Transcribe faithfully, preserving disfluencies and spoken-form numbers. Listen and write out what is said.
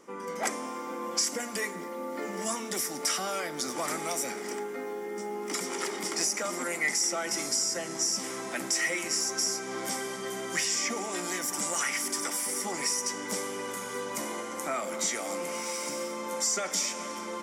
Spending wonderful times with one another. Discovering exciting scents and tastes. We sure lived life to the fullest. Oh, John. Such